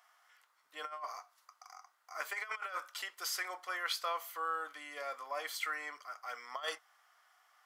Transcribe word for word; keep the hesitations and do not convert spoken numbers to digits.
you know, I, I think I'm gonna keep the single player stuff for the uh, the live stream. I, I might